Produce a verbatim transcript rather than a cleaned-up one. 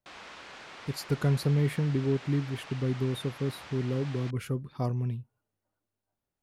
It's the consummation devoutly wished by those of us who love barbershop harmony.